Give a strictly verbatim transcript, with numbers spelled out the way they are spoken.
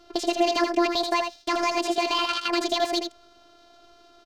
It's just really don't want me, but don't want to just go bad. I want you to go to sleep.